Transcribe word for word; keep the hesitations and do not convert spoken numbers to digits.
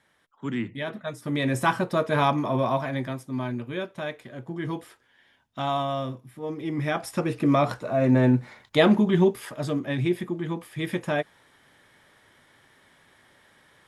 Rudi, Ja, du kannst von mir eine Sachertorte haben, aber auch einen ganz normalen Rührteig, äh, Gugelhupf. Äh, vom, Im Herbst habe ich gemacht einen Germgugelhupf, also einen Hefegugelhupf, Hefeteig.